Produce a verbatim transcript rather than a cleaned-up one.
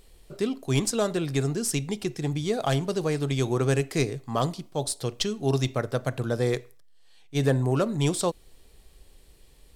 குயின்ஸ்லாந்தில் இருந்து சிட்னிக்கு திரும்பிய ஐம்பது வயதுடைய ஒருவருக்கு மாங்கி பாக்ஸ் தொற்று உறுதிப்படுத்தப்பட்டுள்ளது. இதன் மூலம் நியூ சவுத்